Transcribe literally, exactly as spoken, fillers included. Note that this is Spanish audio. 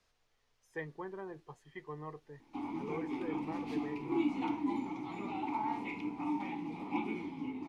Se encuentra en el Pacífico norte, al oeste del Mar de Bering.